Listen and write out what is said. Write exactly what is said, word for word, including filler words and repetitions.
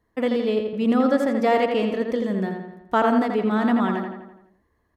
കടലിലെ വിനോദസഞ്ചാര കേന്ദ്രത്തിൽ നിന്ന് പറന്ന വിമാനമാണ്.